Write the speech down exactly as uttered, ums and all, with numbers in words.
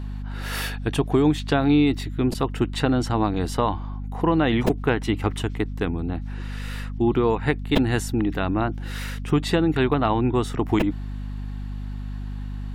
저 고용시장이 지금 썩 좋지 않은 상황에서 코로나십구까지 겹쳤기 때문에 우려했긴 했습니다만 좋지 않은 결과 나온 것으로 보이고